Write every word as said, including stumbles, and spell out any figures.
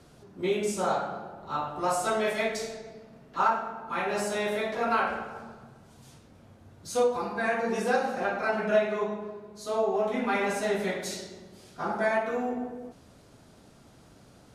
means uh, uh, plus some effect or minus some effect or not. So compared to this uh, electron withdrawing group, so only minus some effect compared to